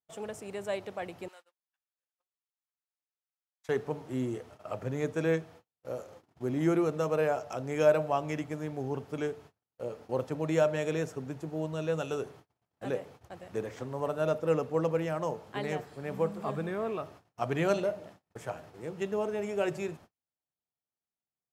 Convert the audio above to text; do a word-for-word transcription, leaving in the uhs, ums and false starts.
കുറച്ചും കൂടെ സീരിയസ് ആയിട്ട് പഠിക്കുന്നതും. പക്ഷെ ഇപ്പം ഈ അഭിനയത്തിൽ വലിയൊരു എന്താ പറയുക അംഗീകാരം വാങ്ങിയിരിക്കുന്ന ഈ മുഹൂർത്തത്തിൽ കുറച്ചും കൂടി ആ മേഖലയെ ശ്രദ്ധിച്ചു പോകുന്നതല്ലേ നല്ലത് അല്ലേ? ഡയറക്ഷൻ എന്ന് പറഞ്ഞാൽ അത്ര എളുപ്പമുള്ള പണിയാണോ? അഭിനയമല്ല അഭിനയമല്ല പക്ഷെ അഭിനയം ചെന്ന് പറഞ്ഞാൽ എനിക്ക് കളിച്ച്